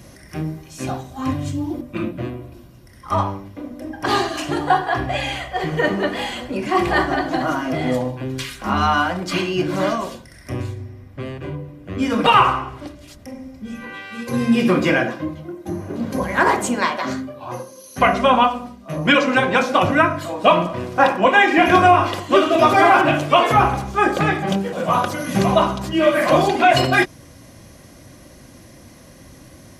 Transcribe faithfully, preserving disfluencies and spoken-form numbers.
小花猪。哦。你看。爱我看气候。你怎么？爸！你你你怎么进来的？我让他进来的。啊，不是吃饭吗？ 没有收山，你要洗澡是不是？走，哎，我带你去，不要干了，走走走，把干饭去，走是吧？哎哎，啊，这是洗澡吧？你要干啥？哎哎。